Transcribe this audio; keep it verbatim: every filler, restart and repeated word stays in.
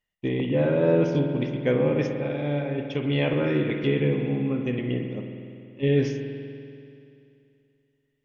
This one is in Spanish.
que ya su purificador está hecho mierda y requiere un mantenimiento. Es,